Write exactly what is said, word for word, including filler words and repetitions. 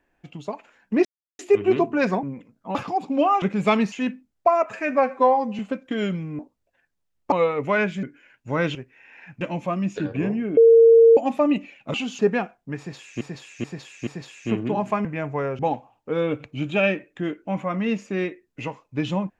tout ça. Mais c'était plutôt Mhm. plaisant. En contre, moi, avec les amis, je suis pas très d'accord du fait que euh, voyager, voyager mais en famille, c'est bien D'accord. mieux. En famille, ah, je sais bien, mais c'est su- c'est su- c'est su- c'est surtout en Mhm. famille bien voyager. Bon, euh, je dirais que en famille, c'est genre des gens